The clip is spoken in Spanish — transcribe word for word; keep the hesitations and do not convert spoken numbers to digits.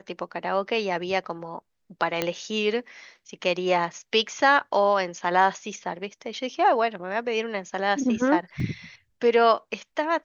tipo karaoke y había como para elegir si querías pizza o ensalada César, ¿viste? Y yo dije, ah, bueno, me voy a pedir una ensalada Ujú. César, pero estaba